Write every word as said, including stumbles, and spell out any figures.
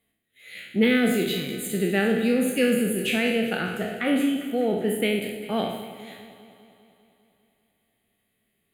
Now's your chance to develop your skills as a trader for up to eighty-four percent off.